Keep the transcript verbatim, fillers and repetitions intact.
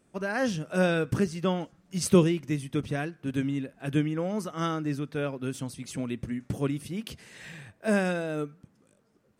Bordage, euh, président historique des Utopiales de deux mille à deux mille onze, un des auteurs de science-fiction les plus prolifiques. Euh,